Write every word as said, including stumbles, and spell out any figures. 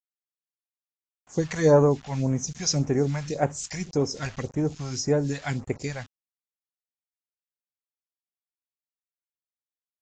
Fue creado con municipios anteriormente adscritos al partido judicial de Antequera.